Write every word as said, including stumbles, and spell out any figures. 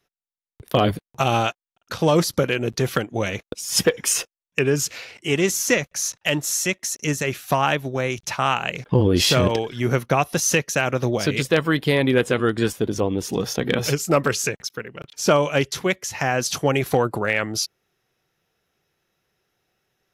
Five. Uh, close, but in a different way. Six. It is it is six, and six is a five-way tie. Holy so shit. So you have got the six out of the way. So just every candy that's ever existed is on this list, I guess. It's number six, pretty much. So a Twix has twenty-four grams.